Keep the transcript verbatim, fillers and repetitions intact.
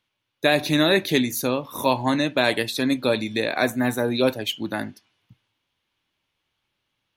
در کنار کلیسا خواهان برگشتن گالیله از نظریاتش بودند.